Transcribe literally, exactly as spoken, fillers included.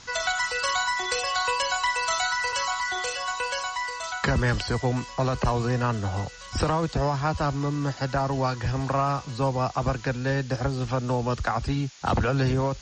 ከመይ አምስኹም አላታው ዜና ነው ሰራዊት ህወሓት ኣብ ምምሕዳር ዋግ ህምራ ዞባ ኣበርገሌ ድሕሪ ዝፈነው መጥቃዕቲ ኣብ ልዕሊ ህይወት